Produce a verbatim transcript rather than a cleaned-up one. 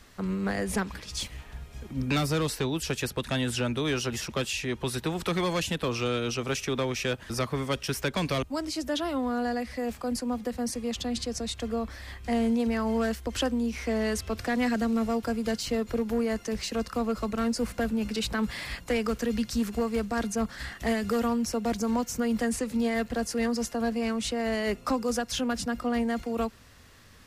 zamklić. Na zero z tyłu, trzecie spotkanie z rzędu. Jeżeli szukać pozytywów, to chyba właśnie to, że, że wreszcie udało się zachowywać czyste konto. Ale... Błędy się zdarzają, ale Lech w końcu ma w defensywie szczęście, coś czego nie miał w poprzednich spotkaniach. Adam Nawałka widać próbuje tych środkowych obrońców, pewnie gdzieś tam te jego trybiki w głowie bardzo gorąco, bardzo mocno, intensywnie pracują, zastanawiają się, kogo zatrzymać na kolejne pół roku.